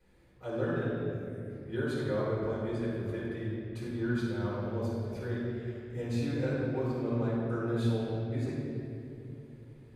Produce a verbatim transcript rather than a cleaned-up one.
I learned it years ago. I've been playing music for fifty-two years now, almost fifty-three. And she was one of my initial music